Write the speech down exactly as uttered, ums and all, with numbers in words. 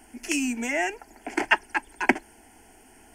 Key, man.